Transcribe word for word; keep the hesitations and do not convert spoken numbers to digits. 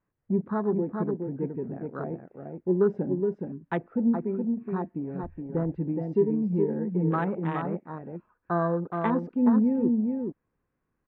You probably, you probably could have predicted, predicted that, right? that, right? Well, listen, well, listen. I couldn't I be couldn't happier, happier than to be than sitting to be here in my, in attic, my attic of asking, asking you, you